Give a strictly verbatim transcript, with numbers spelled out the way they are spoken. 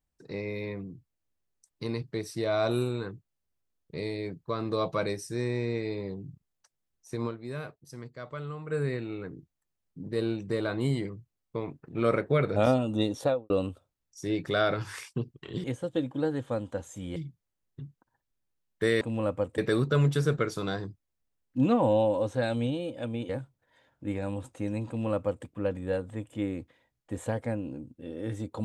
eh, en especial eh, cuando aparece, se me olvida, se me escapa el nombre del, del, del anillo. ¿Cómo- ¿Lo recuerdas? Ah, de Sauron. Sí, claro. Esas películas de fantasía, Te, como la parte... te gusta mucho ese personaje. No, o sea, a mí, a mí, ya, digamos, tienen como la particularidad de que te sacan, eh, es decir,